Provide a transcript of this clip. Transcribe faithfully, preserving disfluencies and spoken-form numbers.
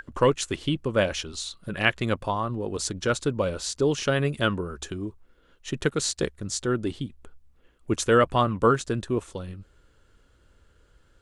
approached the heap of ashes, and acting upon what was suggested by a still-shining ember or two, she took a stick and stirred the heap, which thereupon burst into a flame.